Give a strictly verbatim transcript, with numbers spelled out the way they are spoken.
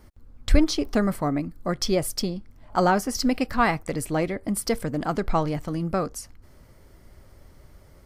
Twin sheet thermoforming, or T S T, allows us to make a kayak that is lighter and stiffer than other polyethylene boats.